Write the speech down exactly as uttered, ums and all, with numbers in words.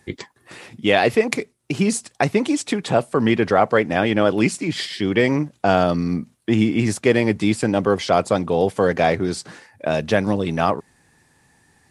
Yeah, I think he's I think he's too tough for me to drop right now. You know, at least he's shooting. Um, he, he's getting a decent number of shots on goal for a guy who's uh, generally not